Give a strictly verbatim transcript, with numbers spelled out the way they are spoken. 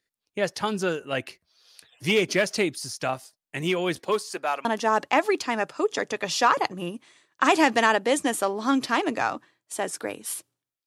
He has tons of like V H S tapes and stuff, and he always posts about them. On a job, every time a poacher took a shot at me, I'd have been out of business a long time ago, says Grace.